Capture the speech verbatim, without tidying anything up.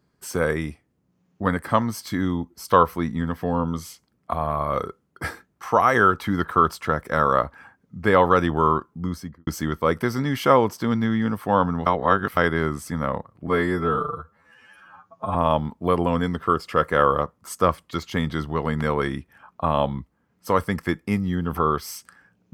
say when it comes to Starfleet uniforms, uh, prior to the Kurtz Trek era, they already were loosey-goosey with like, there's a new show, let's do a new uniform, and how archetype is, you know, later, um, let alone in the Kurtz Trek era, stuff just changes willy-nilly. Um, so I think that in universe,